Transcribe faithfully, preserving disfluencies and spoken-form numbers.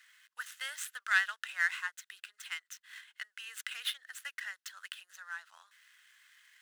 With this, the bridal pair had to be content, and be as patient as they could till the king's arrival.